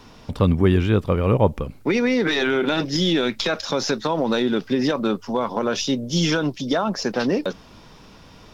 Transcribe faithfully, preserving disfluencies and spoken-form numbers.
en train de voyager à travers l'Europe. Oui, oui, mais le lundi quatre septembre, on a eu le plaisir de pouvoir relâcher dix jeunes pigargues cette année.